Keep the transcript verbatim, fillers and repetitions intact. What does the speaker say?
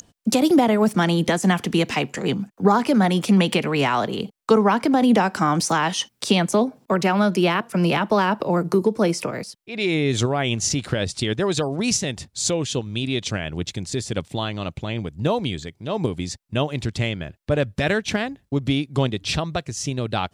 Getting better with money doesn't have to be a pipe dream. Rocket Money can make it a reality. Go to rocketmoney.com slash cancel or download the app from the Apple app or Google Play stores. It is Ryan Seacrest here. There was a recent social media trend which consisted of flying on a plane with no music, no movies, no entertainment. But a better trend would be going to chumba casino dot